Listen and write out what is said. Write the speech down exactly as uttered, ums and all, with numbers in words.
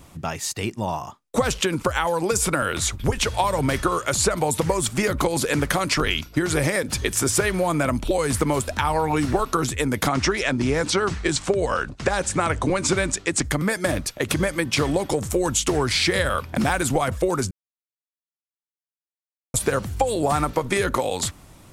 by state law. Question for our listeners. Which automaker assembles the most vehicles in the country? Here's a hint. It's the same one that employs the most hourly workers in the country, and the answer is Ford. That's not a coincidence. It's a commitment. A commitment your local Ford stores share. And that is why Ford is their full lineup of vehicles.